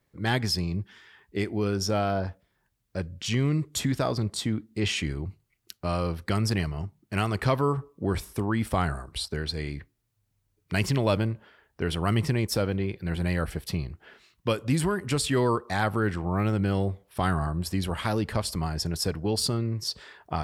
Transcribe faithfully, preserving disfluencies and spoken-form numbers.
magazine. It was uh, a June two thousand two issue of Guns and Ammo. And on the cover were three firearms. There's a nineteen eleven, there's a Remington eight seventy, and there's an A R fifteen. But these weren't just your average run-of-the-mill firearms. These were highly customized, and it said Wilson's uh,